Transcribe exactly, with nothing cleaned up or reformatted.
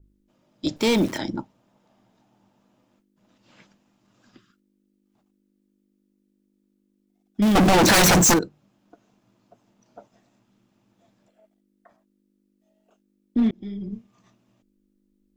いて、みたいな。うん、もう大切。うんうん。